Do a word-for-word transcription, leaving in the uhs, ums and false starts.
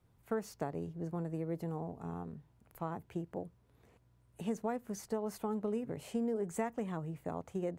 first study. He was one of the original um, five people. His wife was still a strong believer. She knew exactly how he felt. He had